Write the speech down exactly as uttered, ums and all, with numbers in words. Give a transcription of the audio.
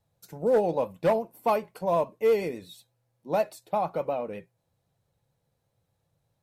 The rule of Don't Fight Club is, let's talk about it.